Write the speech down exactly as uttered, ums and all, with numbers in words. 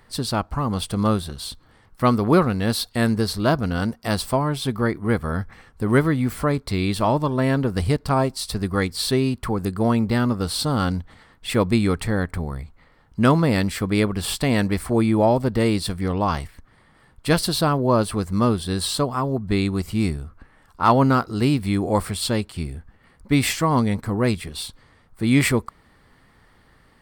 This is our promise to Moses. From the wilderness and this Lebanon, as far as the great river, the river Euphrates, all the land of the Hittites to the great sea, toward the going down of the sun, shall be your territory. No man shall be able to stand before you all the days of your life. Just as I was with Moses, so I will be with you. I will not leave you or forsake you. Be strong and courageous, for you shall